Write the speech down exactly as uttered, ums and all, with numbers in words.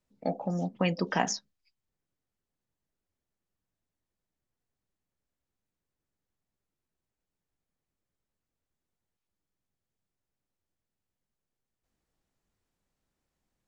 ¿O cómo fue en tu caso?